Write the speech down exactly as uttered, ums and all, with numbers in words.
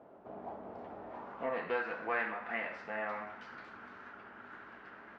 And it doesn't weigh my pants down.